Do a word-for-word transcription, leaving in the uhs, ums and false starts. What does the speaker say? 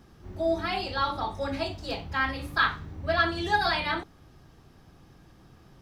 กูให้เราสองคนให้เกียรติกันในสัตว์เวลามีเรื่องอะไรนะ